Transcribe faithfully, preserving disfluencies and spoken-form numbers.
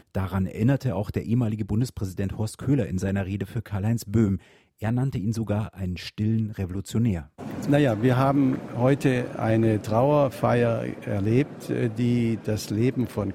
Daran erinnerte auch der ehemalige Bundespräsident Horst Köhler in seiner Rede für Karl-Heinz Böhm. Er nannte ihn sogar einen stillen Revolutionär. Naja, wir haben heute eine Trauerfeier erlebt, die das Leben von